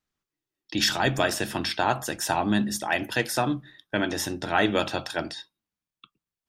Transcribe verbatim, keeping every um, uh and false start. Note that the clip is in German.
Die Schreibweise von Staatsexamen ist einprägsam, wenn man es in drei Wörter trennt.